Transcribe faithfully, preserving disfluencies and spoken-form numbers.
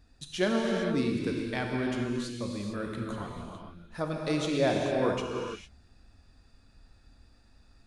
It's generally believed that the Aborigines of the American continent have an Asiatic origin.